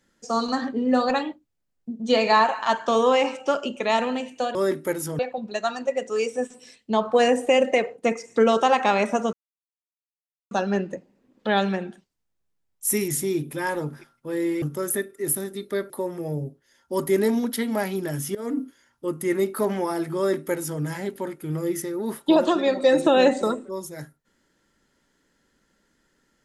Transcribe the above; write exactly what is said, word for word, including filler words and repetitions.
personas logran llegar a todo esto y crear una historia del personaje completamente que tú dices, no puede ser, te, te explota la cabeza totalmente, realmente. Sí, sí, claro. Pues, todo este, este tipo de como, o tiene mucha imaginación, o tiene como algo del personaje, porque uno dice, uff, Yo ¿cómo se le también pienso ocurre tal eso. cosa?